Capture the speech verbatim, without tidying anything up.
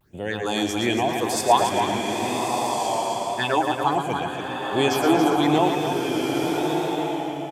very lazy and also sloppy and overconfident. We assume that we know